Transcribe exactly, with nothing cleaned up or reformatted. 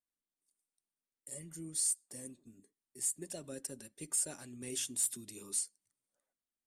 Andrew Stanton ist Mitarbeiter der Pixar Animation Studios.